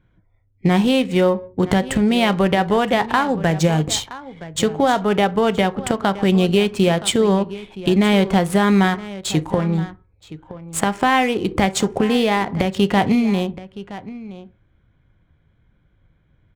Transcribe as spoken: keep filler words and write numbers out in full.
na hivyo utatumia bodaboda au bajaji. Chukua bodaboda kutoka kwenye geti ya chuo inayotazama jikoni. Safari itachukulia dakika nne.